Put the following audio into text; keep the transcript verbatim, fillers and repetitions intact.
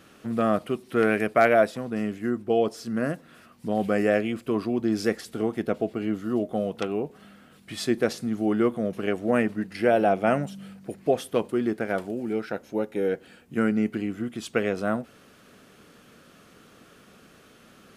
Dans toute réparation d'un vieux bâtiment, bon, ben, il arrive toujours des extras qui n'étaient pas prévus au contrat. Puis c'est à ce niveau-là qu'on prévoit un budget à l'avance pour ne pas stopper les travaux là, chaque fois qu'il y a un imprévu qui se présente.